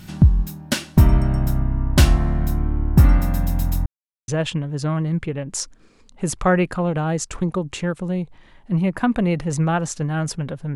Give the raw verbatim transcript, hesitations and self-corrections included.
Possession of his own impudence. His party-colored eyes twinkled cheerfully, and he accompanied his modest announcement of himself